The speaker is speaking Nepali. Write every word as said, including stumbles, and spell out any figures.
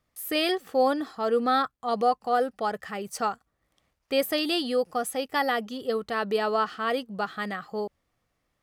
सेल फोनहरूमा अब कल पर्खाइ छ, त्यसैले यो कसैका लागि एउटा व्यावहारिक बहाना हो।